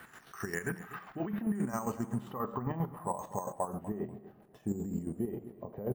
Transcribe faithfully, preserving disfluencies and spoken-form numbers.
created. What we can do now is we can start bringing across our R G to the U V, okay?